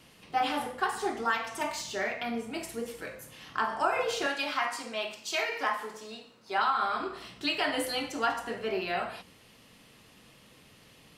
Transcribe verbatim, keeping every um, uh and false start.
that has a custard-like texture and is mixed with fruits. I've already showed you how to make cherry clafoutis. Yum! Click on this link to watch the video.